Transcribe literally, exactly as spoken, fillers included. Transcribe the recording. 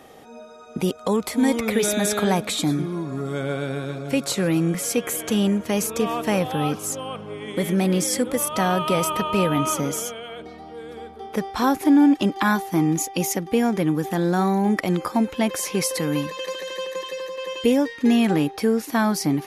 The Ultimate Christmas Collection, featuring sixteen festive favorites with many superstar guest appearances. The Parthenon in Athens is a building with a long and complex history. Built nearly two thousand